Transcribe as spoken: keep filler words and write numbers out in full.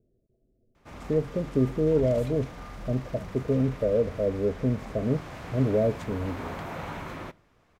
She is completely reliable and tactically inspired, hardworking, funny, and wise human being.